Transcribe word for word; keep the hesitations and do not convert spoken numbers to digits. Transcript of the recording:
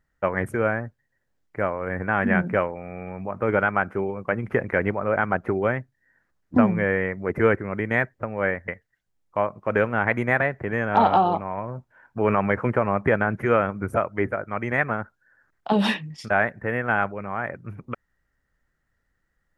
kiểu ngày xưa ấy, kiểu thế nào nhỉ, Ừ. kiểu bọn tôi còn ăn bàn chú, có những chuyện kiểu như bọn tôi ăn bàn chú ấy, Ừ. xong rồi buổi trưa chúng nó đi net, xong rồi có có đứa là hay đi net ấy, thế nên Ờ. là bố Ờ. nó bố nó mới không cho nó tiền ăn trưa, vì sợ vì sợ nó đi net mà. Ờ. Đấy thế nên là bố nó lại